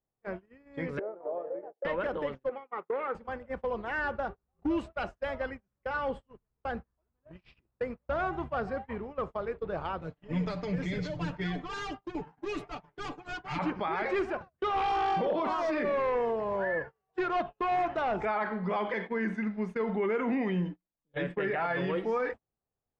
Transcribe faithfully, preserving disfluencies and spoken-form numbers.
ali. Tinha que ser a dose. Tem que, tem que tomar uma dose, mas ninguém falou nada. Custa cega ali descalço. Tá... Tentando fazer pirula, eu falei tudo errado aqui. Não tá tão quente porque... Bateu, Glauco! Custa! Rapaz! Letícia! Gol! Tirou todas! Caraca, o Glauco é conhecido por ser o goleiro ruim. Aí foi... Aí foi...